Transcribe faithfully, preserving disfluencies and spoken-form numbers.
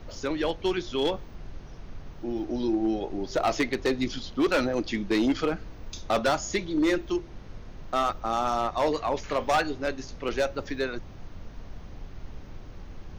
e autorizou o, o, o, a Secretaria de Infraestrutura, né, o antigo DEINFRA, a dar seguimento a, a, aos, aos trabalhos, né, desse projeto da federação.